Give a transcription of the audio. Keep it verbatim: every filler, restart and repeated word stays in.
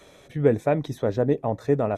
Plus belle femme qui soit jamais entrée dans la